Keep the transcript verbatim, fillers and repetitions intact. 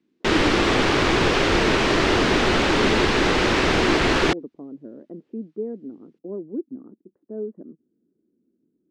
upon her, and she dared not, or would not, expose him.